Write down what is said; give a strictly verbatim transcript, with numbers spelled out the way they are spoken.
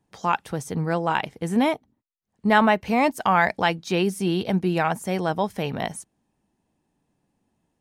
plot twist in real life, isn't it? Now, my parents aren't like Jay-Z and Beyonce level famous,